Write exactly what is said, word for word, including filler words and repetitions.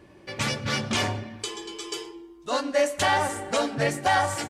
¿Dónde estás? ¿Dónde estás?